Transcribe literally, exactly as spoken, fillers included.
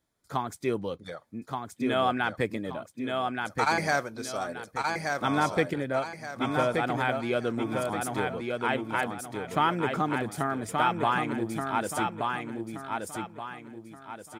Conk Steelbook. Yeah. Conk Steelbook. No, I'm not yeah. picking it up. No, I'm not picking I it up. Haven't decided. No, I haven't I'm not picking it up because I don't have the other movies. I don't have the other movies. I'm trying to come to the term and stop buying movies out of stop buying movies out of stop buying movies out of